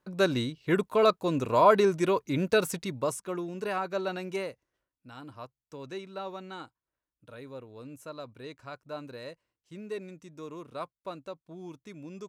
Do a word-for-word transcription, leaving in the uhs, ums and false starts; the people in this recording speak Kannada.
ಜಾಗದಲ್ಲಿ ಹಿಡ್ಕೊಳಕ್ಕೊಂದ್ ರಾಡ್ ಇಲ್ದಿರೋ ಇಂಟರ್-ಸಿಟಿ ಬಸ್ಗಳೂಂದ್ರೆ ಆಗಲ್ಲ ನಂಗೆ. ನಾನ್ ಹತ್ತೋದೇ ಇಲ್ಲ ಅವನ್ನ. ಡ್ರೈವರ್ ಒಂದ್ಸಲ ಬ್ರೇಕ್ ಹಾಕ್ದಾಂದ್ರೆ ಹಿಂದೆ ನಿಂತಿದ್ದೋರು ರಪ್ಪಂತ ಪೂರ್ತಿ ಮುಂದುಕ್